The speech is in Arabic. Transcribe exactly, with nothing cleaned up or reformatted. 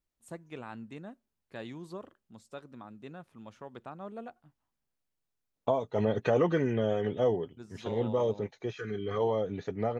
تسجل عندنا كيوزر مستخدم عندنا في المشروع بتاعنا ولا لا. اه كمان كلوجن، آه، من الاول، مش هنقول بقى بالظبط. اوثنتيكيشن اللي هو اللي في